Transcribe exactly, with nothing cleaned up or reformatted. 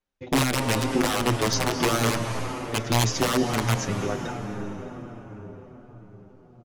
lekuaren egitura honetu ezagutuen definizio hau aldatzen joan da.